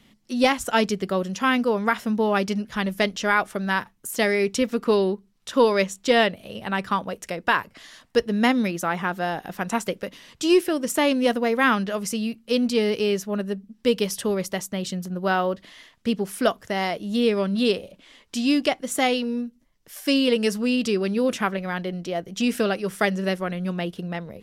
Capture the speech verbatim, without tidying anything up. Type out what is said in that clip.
yes, I did the Golden Triangle and Ranthambore. I didn't kind of venture out from that stereotypical tourist journey, and I can't wait to go back. But the memories I have are, are fantastic. But do you feel the same the other way around? Obviously, you, India is one of the biggest tourist destinations in the world. People flock there year on year. Do you get the same feeling as we do when you're traveling around India? Do you feel like you're friends with everyone and you're making memories?